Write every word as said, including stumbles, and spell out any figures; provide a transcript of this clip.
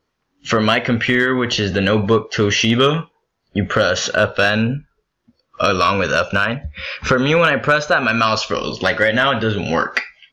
For my computer, which is the notebook Toshiba, you press F N along with F nine. For me, when I press that, my mouse froze. Like right now, it doesn't work.